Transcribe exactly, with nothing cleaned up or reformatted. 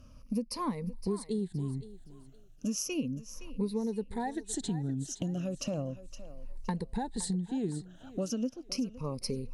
The time was evening. The scene was one of the private sitting rooms in the hotel, and the purpose in view was a little tea party.